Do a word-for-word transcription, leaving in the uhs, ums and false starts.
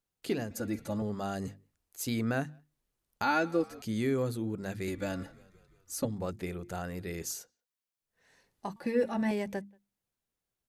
Kilencedik tanulmány. Címe: Áldott ki jő az Úr nevében. Szombat délutáni rész. A kő, amelyet a